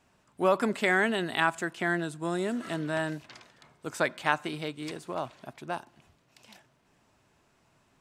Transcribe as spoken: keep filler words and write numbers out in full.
Welcome, Karen, and after Karen is William, and then looks like Kathy Hagee as well after that.